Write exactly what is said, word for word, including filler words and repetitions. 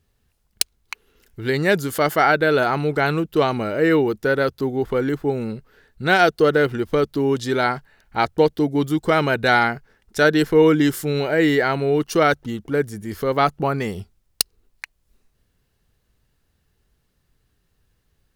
Ʋli nye dufafa aɖe le Amugãnutoa me eye wòte ɖe Togo ƒe liƒo ŋu. Ne ètɔ ɖe ʋli ƒe towo dzi la, àkpɔ Togo dukɔa me ɖaa. Tsaɖiƒewo li fũu eye amewo tsoa kpi kple didiƒe va kpɔnɛ.